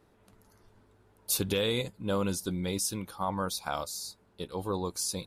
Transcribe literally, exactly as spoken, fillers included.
Today known as the Mason Commerce House, it overlooks Saint